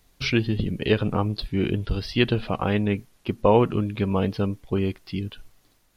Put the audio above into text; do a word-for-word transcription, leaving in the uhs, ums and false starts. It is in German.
Ausschließlich im Ehrenamt für interessierte Vereine gebaut und gemeinsam projektiert.